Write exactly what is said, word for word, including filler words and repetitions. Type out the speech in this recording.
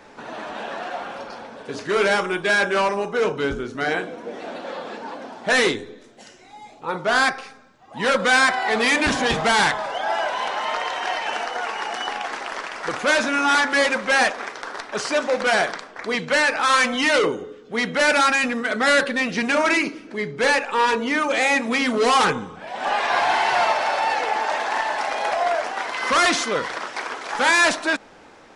It's good having a dad in the automobile business, man. Hey, I'm back, you're back, and the industry's back. The president and I made a bet, a simple bet. We bet on you. We bet on American ingenuity. We bet on you, and we won. Chrysler, fastest.